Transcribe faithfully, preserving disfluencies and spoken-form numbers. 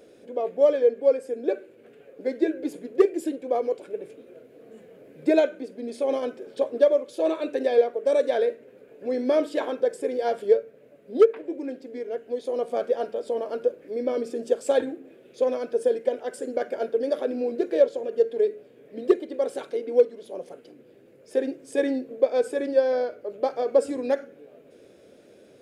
Touba boole leen boole seen lépp nga jël bis bi dégg sëñ Touba moo tax nga def jëlaat bis bi ni soxna Anta njabootu soxna Anta Ndiaye laa ko dara jaale muy maam Cheikh Anta ak Serigne Afia ñëpp dugg nañ ci biir nag muy soxna Faati Anta soxna Anta mi maami sëñ Cheikh Saliou soxna Anta Sali Kan ak sëñ Mbàkke Anta mi nga xam ne moo njëkk a yor soxna Ja Touré mi njëkk ci bar sàq yi di wajuru soxna Faati Serigne Serigne ba Serigne Basiru nag